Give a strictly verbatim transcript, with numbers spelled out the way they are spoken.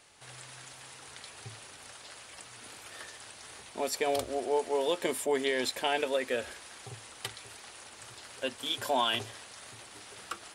Once again, what we're looking for here is kind of like a a decline.